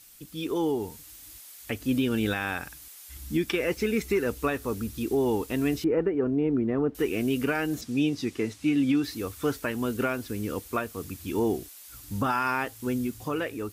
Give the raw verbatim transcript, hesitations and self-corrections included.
B T O. I kidding only lah. You can actually still apply for B T O, and when she added your name, you never take any grants, means you can still use your first timer grants when you apply for B T O. But when you collect your